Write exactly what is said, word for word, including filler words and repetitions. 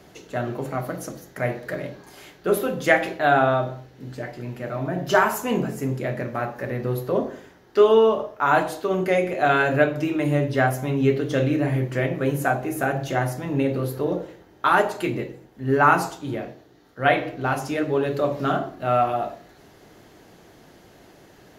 Channel को फटाफट subscribe करें। दोस्तों जैक जैकलिन कह रहा हूं मैं, जास्मिन भसीन की अगर बात करें दोस्तों, तो आज तो उनका एक रब दी मेहर जास्मिन, ये तो चल ही रहा है ट्रेंड। वहीं साथ ही साथ जास्मिन ने दोस्तों आज के दिन last year right last year बोले तो अपना